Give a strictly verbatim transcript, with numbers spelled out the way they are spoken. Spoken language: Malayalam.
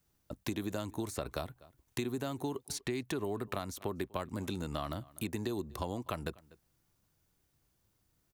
തിരുവിതാംകൂർ സർക്കാർ, തിരുവിതാംകൂർ സ്റ്റേറ്റ് റോഡ് ട്രാൻസ്പോർട്ട് ഡിപ്പാർട്ട്മെന്റിൽ നിന്നാണ് ഇതിന്റെ ഉദ്ഭവം കണ്ടെത്തിയത്.